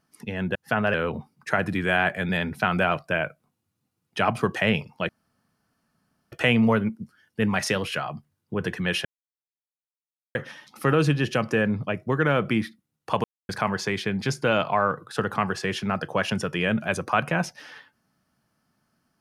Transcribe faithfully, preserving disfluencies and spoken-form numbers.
and found out I tried to do that, and then found out that jobs were paying, like paying more than, than my sales job with the commission. For those who just jumped in, like we're going to be publishing this conversation, just the, our sort of conversation, not the questions at the end, as a podcast.